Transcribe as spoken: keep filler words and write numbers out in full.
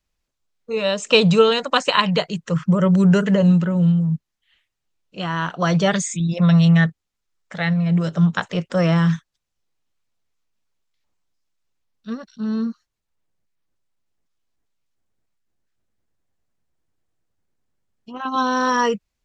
Ya, schedule-nya tuh pasti ada itu, Borobudur dan Bromo. Ya, wajar sih mengingat kerennya dua tempat itu ya. Mm-mm. Ya,